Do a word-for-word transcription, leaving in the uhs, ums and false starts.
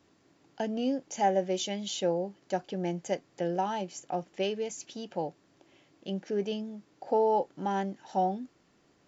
A new television show documented the lives of various people, including Koh Mun Hong,